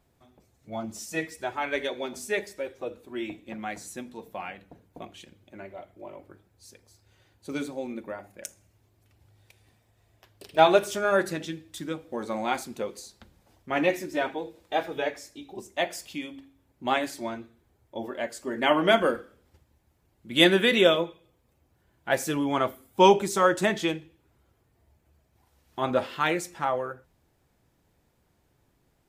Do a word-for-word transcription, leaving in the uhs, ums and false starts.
one sixth. Now how did I get one sixth? I plugged three in my simplified function, and I got one over six. So there's a hole in the graph there. Now let's turn our attention to the horizontal asymptotes. My next example, f of x equals x cubed minus one over x squared. Now remember, beginning of the video, I said we want to focus our attention on the highest power